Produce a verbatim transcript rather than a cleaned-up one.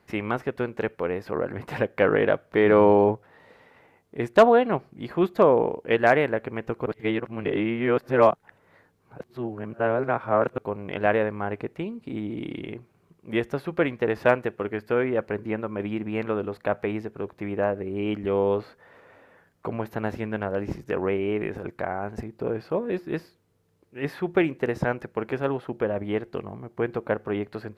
sí, más que todo entré por eso realmente a la carrera, pero está bueno. Y justo el área en la que me tocó, yo cero su trabajar con el área de marketing y, y está súper interesante porque estoy aprendiendo a medir bien lo de los K P Is de productividad de ellos, cómo están haciendo un análisis de redes, alcance y todo eso. Es es es súper interesante porque es algo súper abierto, ¿no? Me pueden tocar proyectos en